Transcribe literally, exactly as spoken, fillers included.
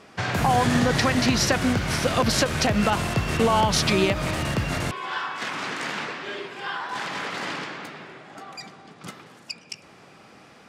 On the twenty-seventh of September last year.